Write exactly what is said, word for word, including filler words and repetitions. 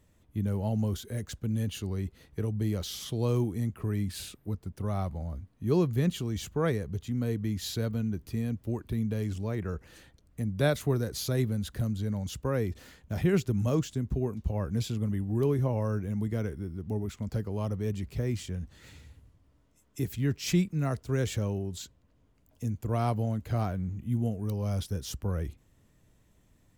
you know, almost exponentially. It'll be a slow increase with the Thrive On. You'll eventually spray it, but you may be seven to ten, fourteen days later, and that's where that savings comes in on sprays. Now, here's the most important part, and this is going to be really hard, and we got it where it's going to take a lot of education. If you're cheating our thresholds in Thrive On cotton, you won't realize that spray.